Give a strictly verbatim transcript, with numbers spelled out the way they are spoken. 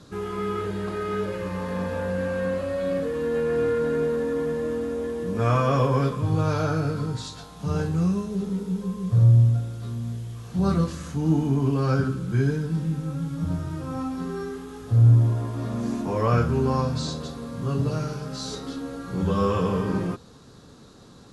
Now at last I know what a fool I've been, for I've lost the last love